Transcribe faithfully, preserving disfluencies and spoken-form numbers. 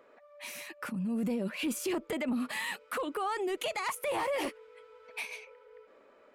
この腕をへし折ってでもここを抜き出してやる。